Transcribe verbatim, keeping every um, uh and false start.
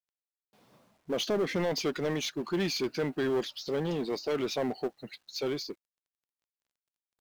Масштабы финансово-экономического кризиса и темпы его распространения заставили самых опытных специалистов